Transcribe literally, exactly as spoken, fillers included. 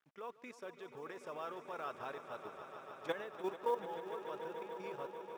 બ્લોકથી સજ્જ ઘોડેસવારો પર આધારિત હતું, જેણે તુર્કો મોંગોલ પદ્ધતિથી હતું.